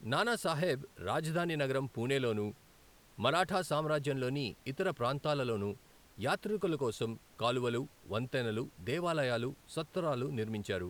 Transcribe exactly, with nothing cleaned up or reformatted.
నానాసాహెబ్ రాజధాని నగరం పూణెలోను, మరాఠా సామ్రాజ్యంలోని ఇతర ప్రాంతాలలోను యాత్రికుల కోసం కాలువలు, వంతెనలు, దేవాలయాలు, సత్రాలు నిర్మించారు.